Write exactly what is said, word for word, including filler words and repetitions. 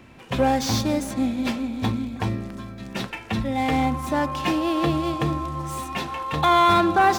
Rushes in, plants a kiss on the